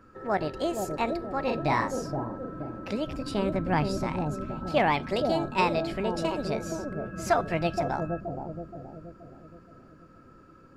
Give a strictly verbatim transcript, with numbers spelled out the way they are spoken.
what it is and what it does. Click to change the brush size. Here I'm clicking and it really changes. So predictable.